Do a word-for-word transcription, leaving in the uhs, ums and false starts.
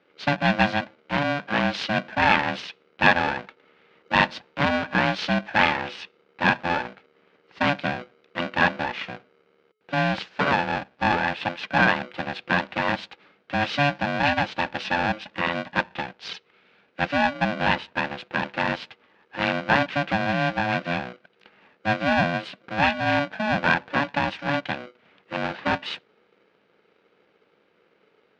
submission M I C prayers dot org. That's M I C prayers dot org. Thank you, and God bless you. Please follow or subscribe to this podcast to receive the latest episodes and updates. If you have been blessed by this podcast, I invite you to leave a review. Reviews greatly improve our podcast ranking and will help